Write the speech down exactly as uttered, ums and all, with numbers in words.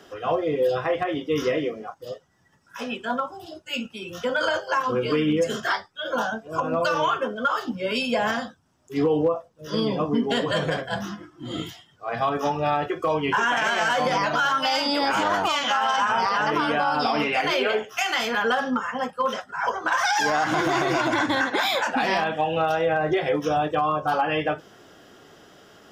Hồi nói thấy thấy gì chứ dễ gì mà gặp nữa. Tại vì tao nói tiên truyền cho nó lớn lao chứ sự thật đó là không nói, có đừng có nói gì vậy. Quy bu á, nói quy bu. Rồi thôi con uh, chúc cô nhiều sức khỏe à, nha. Dạ cảm ơn em, chúc sức nha. Cảm ơn cô. Cái này cái này là lên mạng là cô đẹp lão lắm bác. Để con uh, giới thiệu uh, cho ta lại đây ta